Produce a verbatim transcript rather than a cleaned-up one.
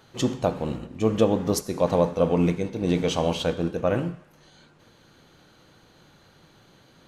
চুপ থাকুন। জোর জবরদস্তি কথাবার্তা বললে কিন্তু নিজেকে সমস্যায় ফেলতে পারেন।